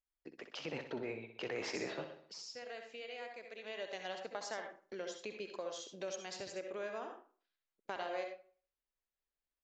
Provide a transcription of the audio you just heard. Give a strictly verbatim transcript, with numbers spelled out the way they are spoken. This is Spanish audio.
¿Qué crees tú que quiere decir eso? Se refiere a que primero tendrás que pasar los típicos dos meses de prueba para ver